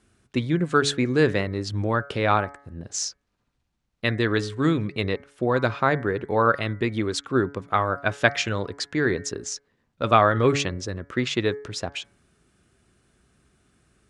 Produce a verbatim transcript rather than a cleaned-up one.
The universe we live in is more chaotic than this, and there is room in it for the hybrid or ambiguous group of our affectional experiences, of our emotions and appreciative perception.